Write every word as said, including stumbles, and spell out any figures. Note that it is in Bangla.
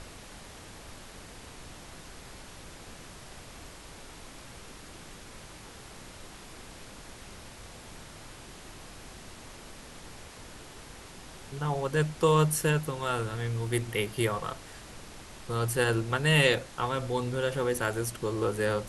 না, ওদের তো হচ্ছে তোমার, আমি মুভি দেখিও না। তো হচ্ছে মানে আমার বন্ধুরা সবাই সাজেস্ট করলো যে